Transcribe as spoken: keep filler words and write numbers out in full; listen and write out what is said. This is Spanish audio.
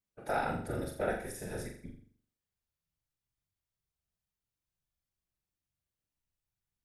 tanto, no es para que estés así.